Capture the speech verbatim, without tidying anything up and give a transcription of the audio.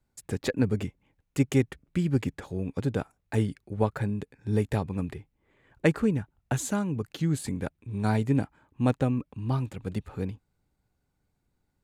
ꯇ ꯆꯠꯅꯕꯒꯤ ꯇꯤꯀꯦꯠ ꯄꯤꯕꯒꯤ ꯊꯧꯑꯣꯡ ꯑꯗꯨꯗ ꯑꯩ ꯋꯥꯈꯟ ꯂꯩꯇꯥꯕ ꯉꯝꯗꯦ꯫ ꯑꯩꯈꯣꯏꯅ ꯑꯁꯥꯡꯕ ꯀ꯭ꯌꯨꯁꯤꯡꯗ ꯉꯥꯏꯗꯨꯅ ꯃꯇꯝ ꯃꯥꯡꯗ꯭ꯔꯕꯗꯤ ꯐꯒꯅꯤ꯫